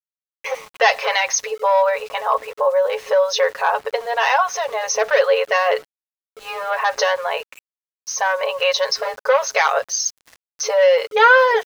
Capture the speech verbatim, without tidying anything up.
that connects people, where you can help people, really fills your cup. And then I also know separately that you have done like some engagements with Girl Scouts to yes.